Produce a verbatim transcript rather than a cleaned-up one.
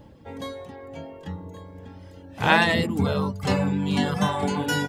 I'd welcome you home.